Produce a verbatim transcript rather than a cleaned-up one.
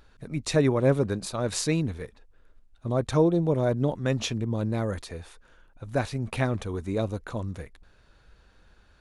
Let me tell you what evidence I have seen of it. And I told him what I had not mentioned in my narrative, of that encounter with the other convict.